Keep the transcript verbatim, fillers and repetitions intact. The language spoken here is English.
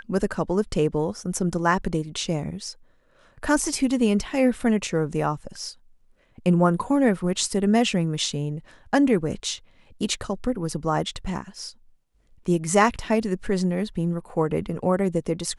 with a couple of tables and some dilapidated chairs, constituted the entire furniture of the office, in one corner of which stood a measuring machine, under which each culprit was obliged to pass, the exact height of the prisoners being recorded in order that their description